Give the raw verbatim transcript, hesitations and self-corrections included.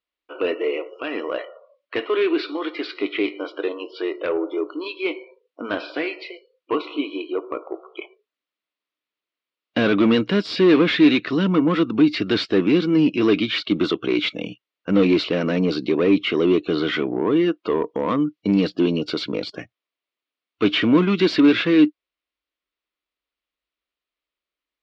пи ди эф-файла, которые вы сможете скачать на странице аудиокниги на сайте после ее покупки. Аргументация вашей рекламы может быть достоверной и логически безупречной, но если она не задевает человека за живое, то он не сдвинется с места. Почему люди совершают